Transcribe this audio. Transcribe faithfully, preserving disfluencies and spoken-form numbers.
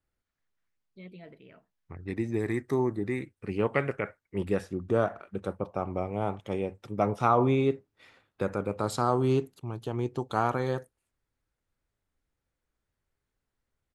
Dia tinggal di Riau. Nah, jadi dari itu, jadi Riau kan dekat migas juga, dekat pertambangan, kayak tentang sawit, data-data sawit, semacam itu, karet.